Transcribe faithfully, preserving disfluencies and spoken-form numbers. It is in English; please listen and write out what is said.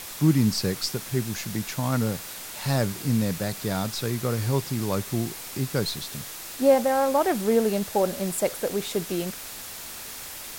good insects that people should be trying to have in their backyard so you've got a healthy local ecosystem. Yeah, there are a lot of really important insects that we should be